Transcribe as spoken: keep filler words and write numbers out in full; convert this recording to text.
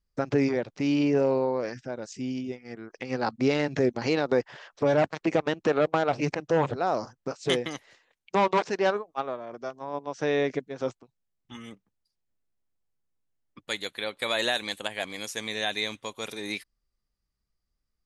bastante divertido estar así en el, en el ambiente, imagínate, pues era prácticamente el alma de la fiesta en todos lados. Entonces, no, no sería algo malo, la verdad, no, no sé qué piensas tú. Mm, Pues yo creo que bailar mientras camino se miraría un poco ridículo.